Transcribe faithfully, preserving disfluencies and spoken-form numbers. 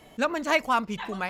แล้วมันใช่ความผิดกูไหม